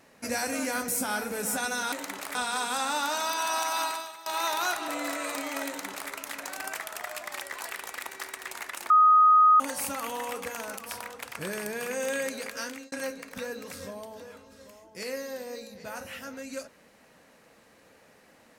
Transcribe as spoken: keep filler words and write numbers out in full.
دریم سر بزنم سعادت ای امیر دلخواه ای بر همه